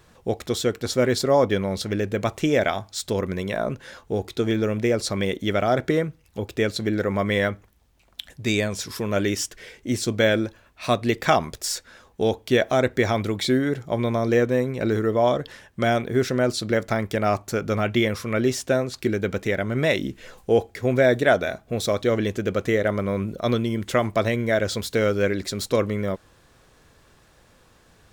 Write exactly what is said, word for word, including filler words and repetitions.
Och då sökte Sveriges Radio någon som ville debattera stormningen. Och då ville de dels ha med Ivar Arpi och dels så ville de ha med D N:s journalist Isobel Hadley-Kamptz. Och Arpi han drogs ur av någon anledning, eller hur det var. Men hur som helst så blev tanken att den här D N-journalisten skulle debattera med mig. Och hon vägrade. Hon sa att jag vill inte debattera med någon anonym Trump-anhängare som stöder liksom stormningen av